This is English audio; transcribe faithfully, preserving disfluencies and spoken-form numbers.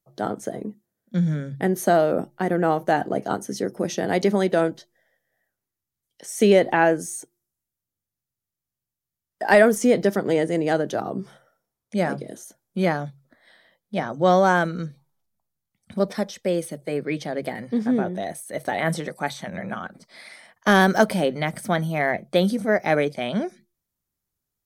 dancing. Mm-hmm. And so I don't know if that like answers your question. I definitely don't see it as, I don't see it differently as any other job. Yeah. I guess. Yeah. Yeah. Well, um, we'll touch base if they reach out again mm-hmm. about this, if that answered your question or not. Um, okay. Next one here. Thank you for everything.